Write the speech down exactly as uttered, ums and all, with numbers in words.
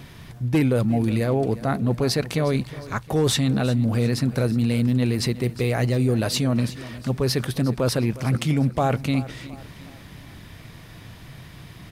de la movilidad de Bogotá. No puede ser que hoy acosen a las mujeres en Transmilenio, en el S T P, haya violaciones. No puede ser que usted no pueda salir tranquilo a un parque